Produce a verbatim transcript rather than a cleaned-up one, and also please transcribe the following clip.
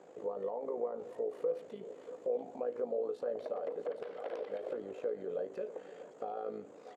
One longer one, four fifty, or make them all the same size. It doesn't matter. You show you later. Um,